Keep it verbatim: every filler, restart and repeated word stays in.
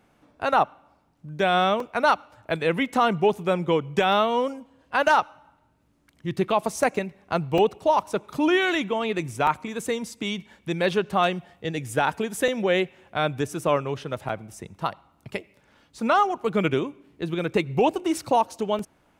and up, down and up. And every time both of them go down and up, you take off a second, and both clocks are clearly going at exactly the same speed. They measure time in exactly the same way, and this is our notion of having the same time. Okay? So now what we're going to do is we're going to take both of these clocks to one side.